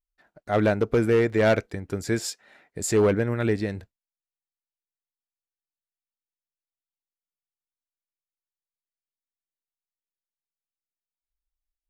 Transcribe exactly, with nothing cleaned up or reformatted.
hablando pues de, de arte, entonces eh, se vuelven una leyenda.